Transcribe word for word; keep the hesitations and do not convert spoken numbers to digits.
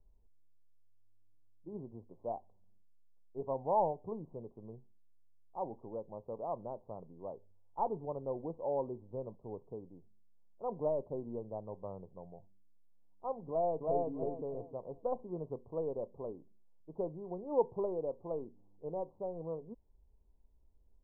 These are just the facts. If I'm wrong, please send it to me. I will correct myself. I'm not trying to be right. I just want to know what's all this venom towards K D. And I'm glad K D ain't got no burners no more. I'm glad, glad K D is saying something, especially when it's a player that played. Because you, when you're a player that played in that same room, you